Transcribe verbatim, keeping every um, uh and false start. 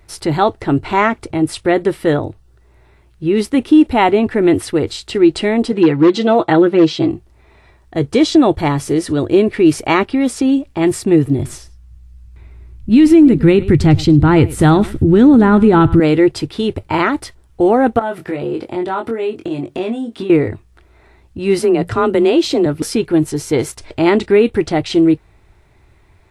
to help compact and spread the fill. Use the keypad increment switch to return to the original elevation. Additional passes will increase accuracy and smoothness. Using the grade protection by itself will allow the operator to keep at or above grade and operate in any gear. Using a combination of sequence assist and grade protection